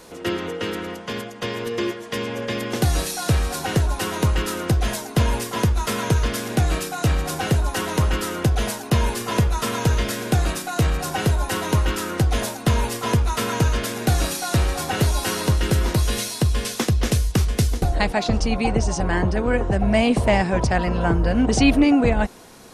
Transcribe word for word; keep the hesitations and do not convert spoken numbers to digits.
Hi Fashion T V, this is Amanda. We're at the Mayfair Hotel in London. This evening we are